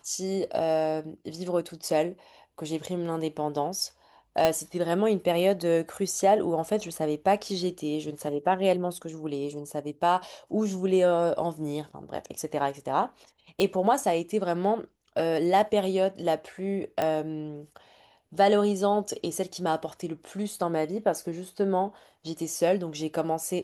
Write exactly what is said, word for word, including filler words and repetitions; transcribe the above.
partie, heu, vivre toute seule, que j'ai pris mon indépendance. Heu, c'était vraiment une période, heu, cruciale où en fait je savais pas qui j'étais, je ne savais pas réellement ce que je voulais, je ne savais pas où je voulais, heu, en venir, enfin bref et cetera et cetera. Et pour moi ça a été vraiment, heu, la période la plus, hem, valorisante et celle qui m'a apporté le plus dans ma vie parce que justement j'étais seule donc j'ai commencé